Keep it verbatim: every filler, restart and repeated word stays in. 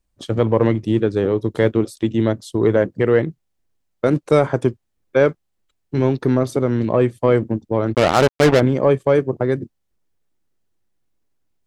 شغال برامج جديدة زي الأوتوكاد وال ثري دي ماكس وإلى آخره يعني. فأنت هتبدأ ممكن مثلا من اي خمسة وانت طالع. انت عارف طيب يعني ايه اي خمسة والحاجات دي؟